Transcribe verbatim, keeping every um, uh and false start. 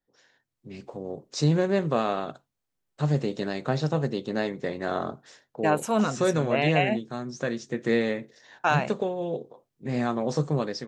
ね、こう、チームメンバー食べていけない、会社食べていけないみたいな、いや、こう、そうなんですよそういうのもリアルね。に感じたりしてて、割とはい。こう、ね、あの、遅くまで仕